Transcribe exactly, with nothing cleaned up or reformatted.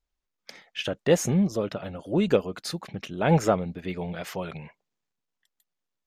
Stattdessen sollte ein ruhiger Rückzug mit langsamen Bewegungen erfolgen.